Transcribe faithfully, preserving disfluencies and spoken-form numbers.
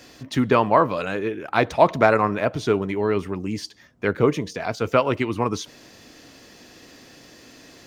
to Delmarva. And I, it, I talked about it on an episode when the Orioles released their coaching staff. So I felt like it was one of the